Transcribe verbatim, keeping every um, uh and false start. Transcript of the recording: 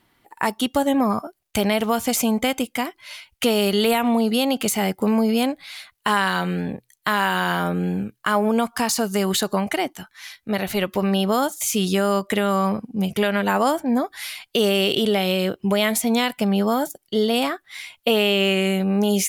Aquí podemos tener voces sintéticas que lean muy bien y que se adecúen muy bien a, a, a unos casos de uso concreto. Me refiero, pues mi voz, si yo creo, me clono la voz, ¿no? Eh, y le voy a enseñar que mi voz lea eh, mis